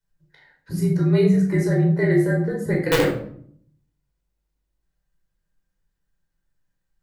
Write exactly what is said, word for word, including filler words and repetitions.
Pues si tú me dices que son interesantes, te creo.